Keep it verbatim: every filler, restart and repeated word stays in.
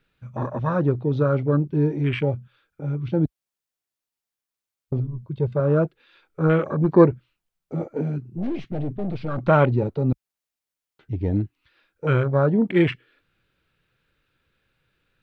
a, a vágyakozásban, és a, most nem a kutyafáját, amikor nem ismerjük pontosan a tárgyát, annak igen. vágyunk, és